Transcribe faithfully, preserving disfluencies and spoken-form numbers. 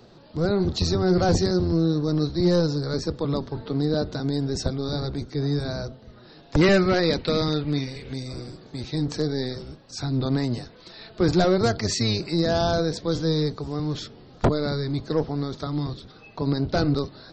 Bueno, muchísimas gracias, muy buenos días, gracias por la oportunidad también de saludar a mi querida tierra y a toda mi, mi, mi gente de sandoneña. Pues la verdad que sí, ya después de, como hemos fuera de micrófono, estamos comentando